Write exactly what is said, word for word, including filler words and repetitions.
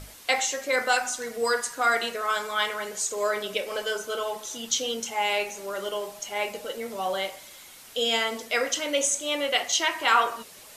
Extra Care Bucks rewards card either online or in the store, and you get one of those little keychain tags or a little tag to put in your wallet. And every time they scan it at checkout,